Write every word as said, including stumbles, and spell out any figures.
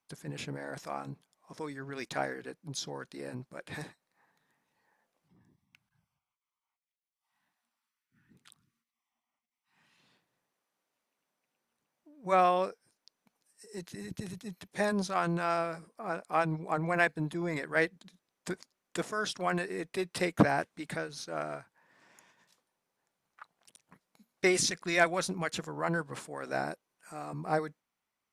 to finish a marathon, although you're really tired and sore at the end. But well, it, it, it, it depends on, uh, on on on when I've been doing it, right? The, the first one, it, it did take that because uh, basically I wasn't much of a runner before that. Um, I would